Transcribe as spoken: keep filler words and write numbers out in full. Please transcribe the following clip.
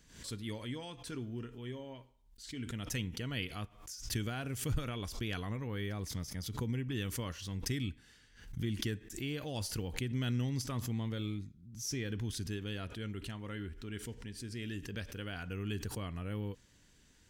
Så att jag, jag tror, och jag skulle kunna tänka mig att tyvärr för alla spelarna då i Allsvenskan så kommer det bli en försäsong till. Vilket är astråkigt, men någonstans får man väl se det positiva i att du ändå kan vara ute och det förhoppningsvis är lite bättre väder och lite skönare. Och